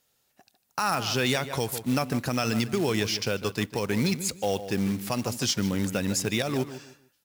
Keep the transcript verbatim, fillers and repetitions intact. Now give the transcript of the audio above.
A że jako w, na tym kanale nie było jeszcze do tej pory nic o tym fantastycznym moim zdaniem serialu,